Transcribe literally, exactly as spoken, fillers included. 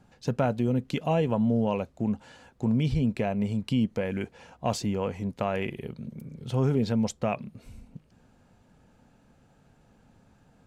Se päätyy jonnekin aivan muualle kuin, kuin mihinkään niihin kiipeilyasioihin. Tai se on hyvin semmoista